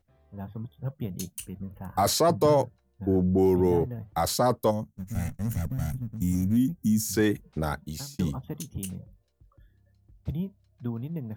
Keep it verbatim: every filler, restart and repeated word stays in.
แล้วสมมติเขาเปลี่ยนอีกเปลี่ยนเป็นสาม asatọ ugboro asatọ na nkata iri ise na isiiทีนี้ดูนิดนึงนะ